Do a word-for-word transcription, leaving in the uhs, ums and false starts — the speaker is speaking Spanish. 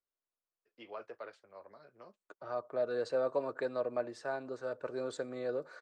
igual te parece normal, ¿no? Ah, claro, ya se va como que normalizando, se va perdiendo ese miedo.